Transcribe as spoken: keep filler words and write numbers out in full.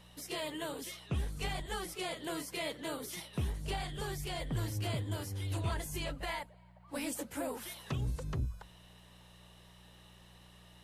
Get loose, get loose, get loose, get loose, get loose, get loose, get loose. You wanna see a bad? Well, here's the proof.